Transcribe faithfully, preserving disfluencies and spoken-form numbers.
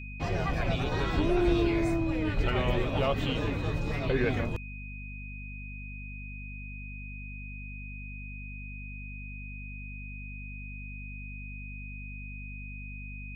这个腰体很远的。